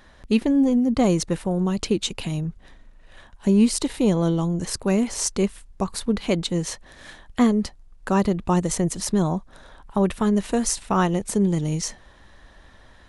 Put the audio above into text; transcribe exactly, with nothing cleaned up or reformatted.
even in the days before my teacher came. I used to feel along the square, stiff boxwood hedges, and, guided by the sense of smell, I would find the first violets and lilies.